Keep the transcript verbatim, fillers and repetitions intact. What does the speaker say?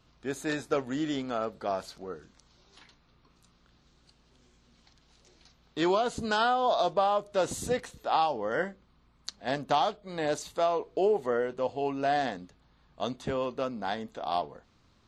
This is the reading of God's Word. It was now about the sixth hour, and darkness fell over the whole land until the ninth hour.